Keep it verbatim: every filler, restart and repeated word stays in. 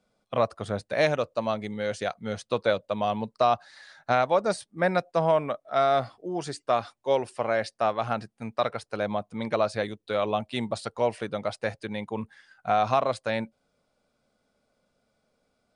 ratkaisuja sitten ehdottamaankin myös ja myös toteuttamaan, mutta ää, voitaisiin mennä tuohon uusista golfareista vähän sitten tarkastelemaan, että minkälaisia juttuja ollaan kimpassa Golfliiton kanssa tehty niin kuin ää, harrastajien